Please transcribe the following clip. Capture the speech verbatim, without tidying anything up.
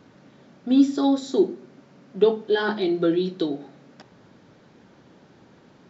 Miso Soup Dhokla and Burrito